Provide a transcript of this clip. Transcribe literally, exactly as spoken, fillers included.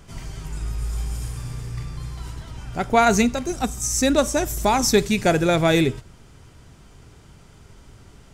Tá quase, hein? Tá sendo até fácil aqui, cara, de levar ele.